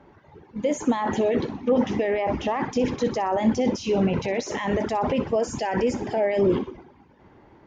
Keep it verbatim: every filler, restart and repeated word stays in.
This method proved very attractive to talented geometers and the topic was studied thoroughly.